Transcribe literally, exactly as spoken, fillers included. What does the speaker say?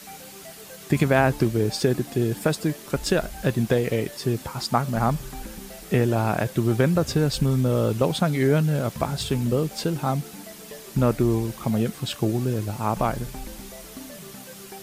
Det kan være, at du vil sætte det første kvarter af din dag af til bare snak med ham, eller at du vil vente dig til at smide noget lovsang i ørerne og bare synge med til ham, når du kommer hjem fra skole eller arbejde.